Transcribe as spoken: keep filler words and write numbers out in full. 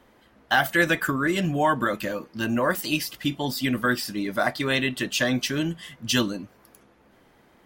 After the Korean War broke out, the Northeast People's University evacuated to Changchun, Jilin.